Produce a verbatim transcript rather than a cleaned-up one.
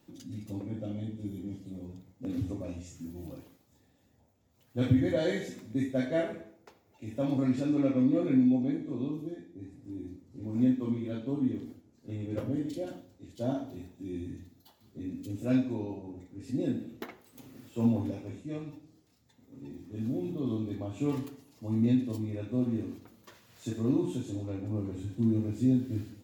y concretamente de nuestro, de nuestro país, de Uruguay. La primera es destacar que estamos realizando la reunión en un momento donde este, el movimiento migratorio en Iberoamérica está este, en, en franco crecimiento. Somos la región eh, del mundo donde mayor movimiento migratorio se produce, según algunos de los estudios recientes